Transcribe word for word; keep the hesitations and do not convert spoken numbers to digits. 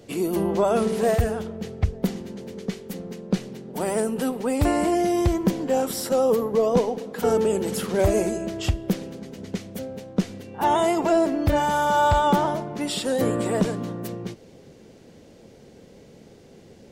You were there when the wind of sorrow come in its rage. I will not be shaken.